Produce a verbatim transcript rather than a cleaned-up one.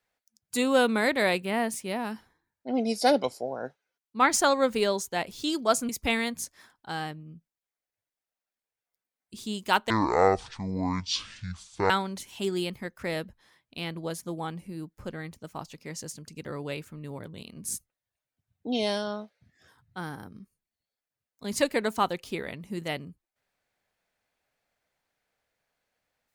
do a murder, I guess, yeah. I mean, he's done it before. Marcel reveals that he wasn't his parents. Um, he got there afterwards. He found Haley in her crib and was the one who put her into the foster care system to get her away from New Orleans. Yeah. Um, well, he took her to Father Kieran, who then